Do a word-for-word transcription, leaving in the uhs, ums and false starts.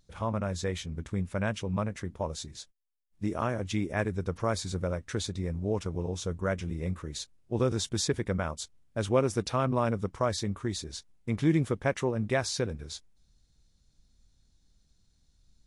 harmonization between financial monetary policies. The I R G added that the prices of electricity and water will also gradually increase, although the specific amounts, as well as the timeline of the price increases, including for petrol and gas cylinders,